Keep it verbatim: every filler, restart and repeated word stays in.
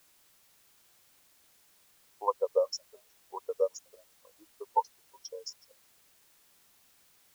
Благодарствуем, благодарствуем, молитвы после участия.